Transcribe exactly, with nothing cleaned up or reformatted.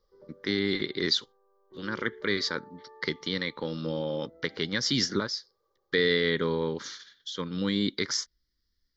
es una represa que tiene como pequeñas islas, pero son muy